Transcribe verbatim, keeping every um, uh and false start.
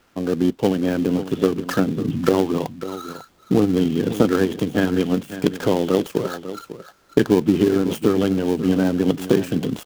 I'm going to be pulling ambulances out of Trenton and Belleville when the uh, Centre Hastings ambulance gets called elsewhere. It will be here in Stirling. There will be an ambulance stationed in